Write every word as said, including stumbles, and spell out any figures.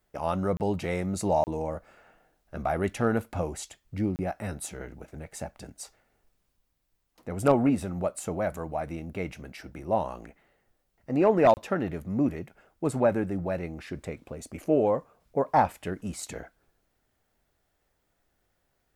the Honourable James Lalor, and by return of post Julia answered with an acceptance. There was no reason whatsoever why the engagement should be long, and the only alternative mooted was whether the wedding should take place before or after Easter.